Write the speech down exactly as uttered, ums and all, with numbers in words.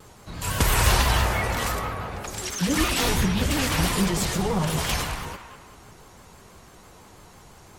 Blue team's inhibitor has been destroyed.